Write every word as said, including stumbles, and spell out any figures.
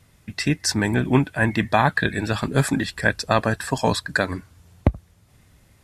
Qualitätsmängel und ein Debakel in Sachen Öffentlichkeitsarbeit vorausgegangen.